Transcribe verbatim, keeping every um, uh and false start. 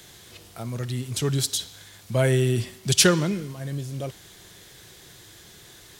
I'm already introduced by the chairman. My name is Ndal.